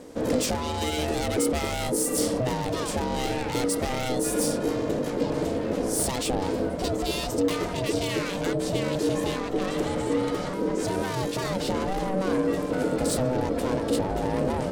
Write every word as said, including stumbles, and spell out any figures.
Trying inexperienced, not trying experienced. Sexual. Confused, Alvin, and Sharon. I'm Sharon, she's the other guy. Consumer electronics, shall we or not? Consumer electronics, shall we or not?